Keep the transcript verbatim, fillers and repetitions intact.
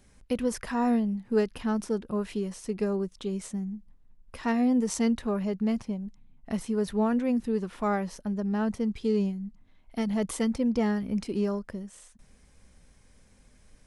It was Chiron who had counseled Orpheus to go with Jason. Chiron the centaur had met him as he was wandering through the forest on the mountain Pelion, and had sent him down into Iolcus.